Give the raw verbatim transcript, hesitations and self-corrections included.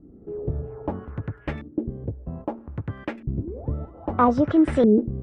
As you can see,